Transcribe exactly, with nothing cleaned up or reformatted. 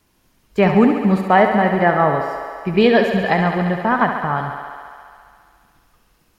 Der Hund muss bald mal wieder raus. Wie wäre es mit einer Runde Fahrradfahren?